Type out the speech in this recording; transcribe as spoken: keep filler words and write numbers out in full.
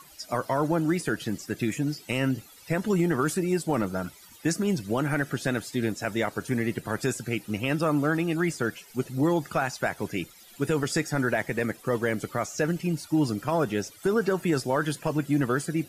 are R one research institutions, and Temple University is one of them. This means one hundred percent of students have the opportunity to participate in hands-on learning and research with world-class faculty. With over six hundred academic programs across seventeen schools and colleges, Philadelphia's largest public university